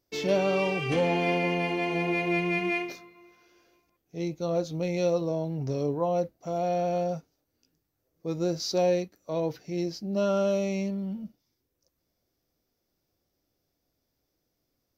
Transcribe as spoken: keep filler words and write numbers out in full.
shall want. He guides me along the right path for the sake of his name.